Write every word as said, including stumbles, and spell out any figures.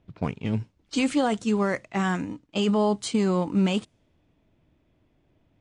point you. Do you feel like you were um, able to make